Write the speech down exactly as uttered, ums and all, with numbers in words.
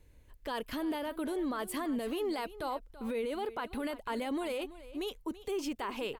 कारखानदाराकडून माझा नवीन लॅपटॉप वेळेवर पाठवण्यात आल्यामुळे मी उत्तेजित आहे.